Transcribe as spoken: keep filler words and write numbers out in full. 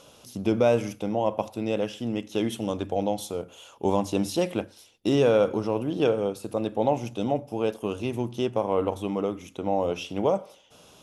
qui de base justement appartenait à la Chine, mais qui a eu son indépendance euh, au vingtième siècle. Et euh, aujourd'hui, euh, cette indépendance justement pourrait être révoquée par euh, leurs homologues justement euh, chinois.